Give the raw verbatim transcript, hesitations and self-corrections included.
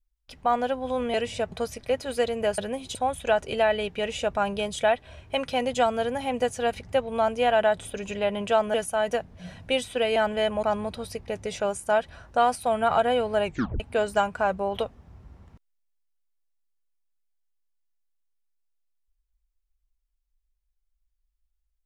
ekipmanları bulunmayan yarış yapan motosiklet üzerinde hiç son sürat ilerleyip yarış yapan gençler hem kendi canlarını hem de trafikte bulunan diğer araç sürücülerinin canlarını yaşaydı. Bir süre yan ve motosikletli şahıslar daha sonra ara yollara gözden kayboldu.